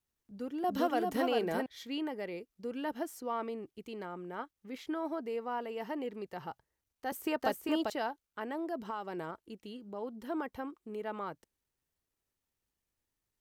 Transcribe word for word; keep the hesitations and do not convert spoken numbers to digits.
दुर्लभवर्धनेन श्रीनगरे दुर्लभस्वामिन् इति नाम्ना विष्णोः देवालयः निर्मितः, तस्य पत्नी च अनङ्गभावना इति बौद्धमठं निरमात्।